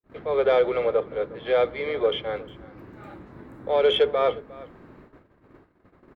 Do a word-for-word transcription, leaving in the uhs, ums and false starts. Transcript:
اتفاق درگونه مداخلات جوی می باشند. معارش برق